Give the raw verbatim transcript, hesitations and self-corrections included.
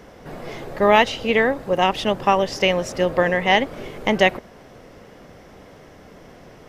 Garage heater with optional polished stainless steel burner head and decorative